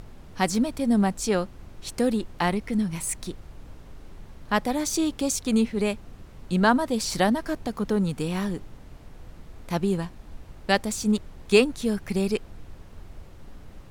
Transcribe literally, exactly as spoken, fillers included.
初めての街を一人歩くのが好き。新しい景色に触れ、今まで知らなかったことに出会う。旅は私に元気をくれる。